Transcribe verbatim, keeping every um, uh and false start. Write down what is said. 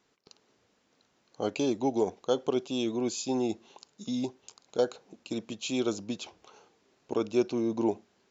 окей гугл как пройти игру синий и как кирпичи разбить продетую игру